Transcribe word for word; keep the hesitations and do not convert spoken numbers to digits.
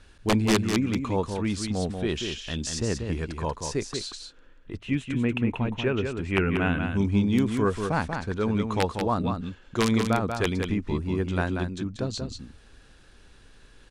When he had really caught three small fish and said he had caught six, it used to make him quite jealous to hear a man whom he knew for a fact had only caught one, going about telling people he had landed two dozen.